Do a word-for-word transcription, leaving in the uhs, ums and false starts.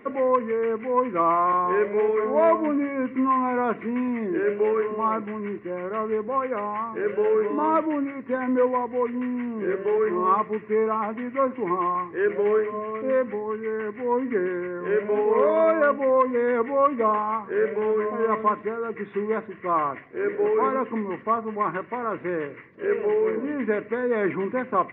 Boye boya, o bonito não era assim, mais bonito era de boia, mais bonito é meu aboinho, uma puteira de dois currão, e boi, e boi, e boi, e boi, e boia, e a parcela que sube esse caso, olha como eu faço uma reparação, diz até junto essa